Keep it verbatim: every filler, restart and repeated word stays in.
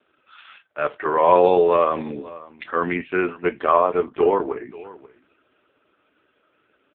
After all, um, Hermes is the god of doorways.